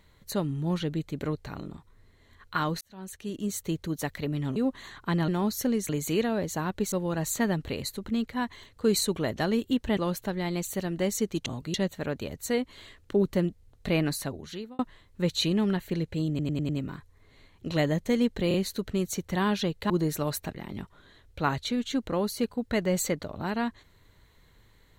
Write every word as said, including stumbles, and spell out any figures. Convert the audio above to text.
co može biti brutalno. Australski institut za kriminologiju analizirao je zapis govora sedam prijestupnika koji su gledali i predlostavljanje sedamdeset četvero djece putem prenosa uživo, većinom na Filipinima. Gledatelji prijestupnici traže kako bude zlostavljanje, plaćajući u prosjeku pedeset dolara,